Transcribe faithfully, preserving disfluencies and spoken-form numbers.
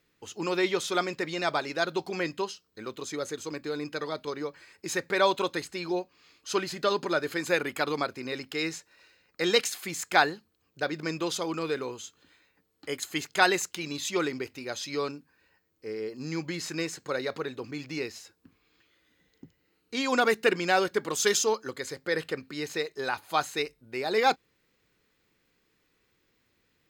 Uno de ellos solamente viene a validar documentos, el otro sí va a ser sometido al interrogatorio, y se espera otro testigo solicitado por la defensa de Ricardo Martinelli, que es el ex fiscal David Mendoza, uno de los ex fiscales que inició la investigación eh, New Business por allá por el dos mil diez. Y una vez terminado este proceso, lo que se espera es que empiece la fase de alegato.